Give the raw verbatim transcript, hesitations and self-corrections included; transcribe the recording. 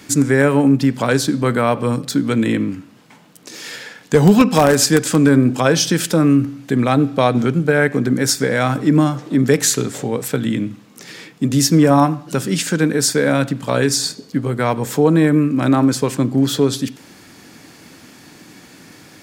wäre, um die Preisübergabe zu übernehmen. Der Huchelpreis wird von den Preisstiftern, dem Land Baden-Württemberg und dem S W R immer im Wechsel vor, verliehen. In diesem Jahr darf ich für den S W R die Preisübergabe vornehmen. Mein Name ist Wolfgang Gushorst. Ich